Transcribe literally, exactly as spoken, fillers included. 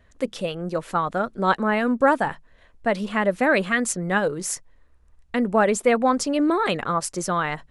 The king, your father, like my own brother, but he had a very handsome nose. And what is there wanting in mine? Asked Desire.